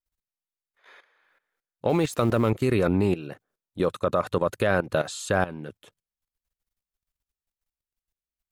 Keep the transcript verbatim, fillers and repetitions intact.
Omistan tämän kirjan niille, jotka tahtovat kääntää säännöt.